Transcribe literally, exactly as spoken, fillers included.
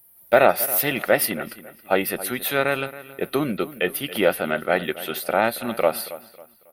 Pärast selg väsinud, haised suitsu järele ja tundub, et higi asemel väljub sust rääsunud rasv.